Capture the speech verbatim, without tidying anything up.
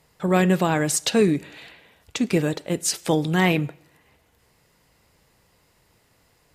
coronavirus two, to give it its full name.